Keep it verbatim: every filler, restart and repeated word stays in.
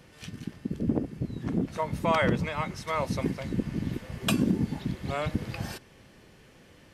It's on fire, isn't it? I can smell something. No?